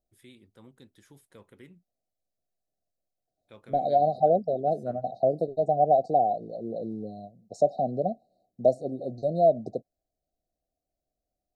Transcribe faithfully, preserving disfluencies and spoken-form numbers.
في انت ممكن تشوف كوكبين، ما كوكبين يعني انا بينهم حاولت والله، يعني السنة. انا حاولت كذا مره اطلع ال- ال- ال- السطح عندنا، بس ال- الدنيا بتبقى